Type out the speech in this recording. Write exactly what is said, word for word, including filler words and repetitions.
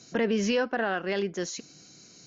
Previsió per a la realització